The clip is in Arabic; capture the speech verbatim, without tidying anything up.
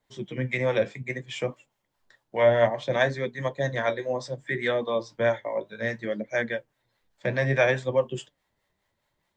ستمائة جنيه ولا ألفين جنيه في الشهر، وعشان عايز يوديه مكان يعلمه مثلا في رياضة سباحة ولا نادي ولا حاجة، فالنادي ده عايز له برضه اشتراك.